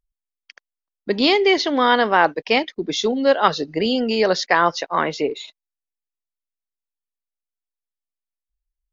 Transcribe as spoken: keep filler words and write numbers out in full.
Begjin dizze moanne waard bekend hoe bysûnder as it griengiele skaaltsje eins is.